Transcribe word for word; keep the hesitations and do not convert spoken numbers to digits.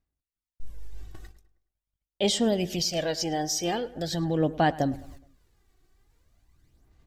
És un edifici residencial desenvolupat amb